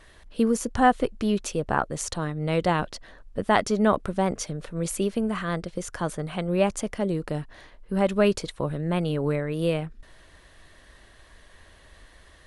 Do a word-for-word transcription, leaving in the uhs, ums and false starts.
He was a perfect beauty about this time, no doubt, but that did not prevent him from receiving the hand of his cousin Henrietta Kaluga, who had waited for him many a weary year.